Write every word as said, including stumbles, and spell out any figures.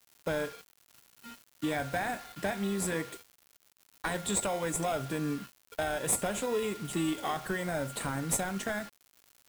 But yeah, that that music I've just always loved, and uh, especially the Ocarina of Time soundtrack.